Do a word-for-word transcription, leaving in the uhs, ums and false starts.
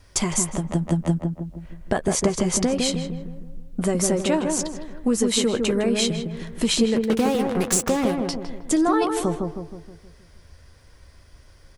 test them, them, them, them, them. But the detestation, though so just, was of short duration, for she looked again and exclaimed, "Delightful!"